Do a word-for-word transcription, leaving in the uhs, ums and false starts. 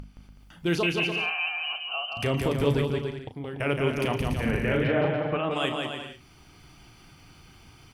There's also Gunpla building. Learn how to build Gunpla in a dojo, but unlike